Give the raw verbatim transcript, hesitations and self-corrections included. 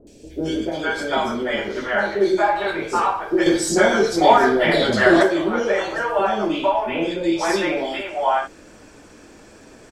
This doesn't Native Americans. In fact, they're the opposite. They're the smart Native Americans because they realize a phony when they see one.